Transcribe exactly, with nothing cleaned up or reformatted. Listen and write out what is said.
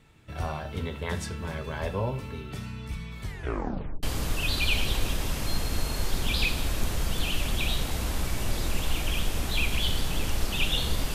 Uh, in advance of my arrival, the